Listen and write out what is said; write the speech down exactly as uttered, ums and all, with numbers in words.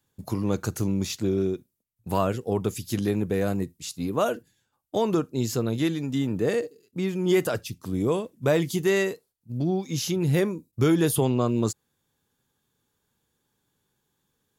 kuruluna katılmışlığı var. Orada fikirlerini beyan etmişliği var. on dört Nisan'a gelindiğinde bir niyet açıklıyor. Belki de bu işin hem böyle sonlanması